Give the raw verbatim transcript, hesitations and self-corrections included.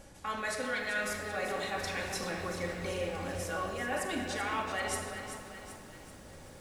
Um, my schedule right now in school, I don't have time to like work every day and all that. So yeah, that's my job, but it's